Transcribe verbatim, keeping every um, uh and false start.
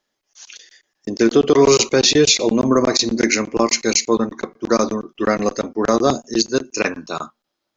Entre totes les espècies, el nombre màxim d'exemplars que es poden capturar durant la temporada és de trenta.